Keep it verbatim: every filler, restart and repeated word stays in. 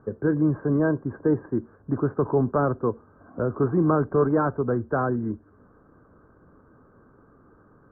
e per gli insegnanti stessi di questo comparto eh, così maltoriato dai tagli